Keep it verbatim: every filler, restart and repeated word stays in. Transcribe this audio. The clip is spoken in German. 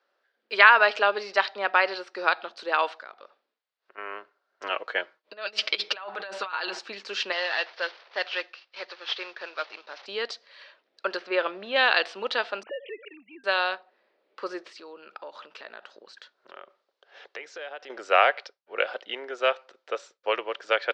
Ja, aber ich glaube, die dachten ja beide, das gehört noch zu der Aufgabe. Mhm. Ja, okay. Und ich, ich glaube, das war alles viel zu schnell, als dass Cedric hätte verstehen können, was ihm passiert. Und das wäre mir als Mutter von Cedric in dieser Position auch ein kleiner Trost. Ja. Denkst du, er hat ihm gesagt, oder er hat ihnen gesagt, dass Voldemort gesagt hat,